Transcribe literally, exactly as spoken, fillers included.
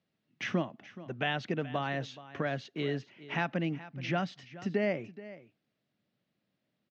Trump. The basket of bias press is happening just today.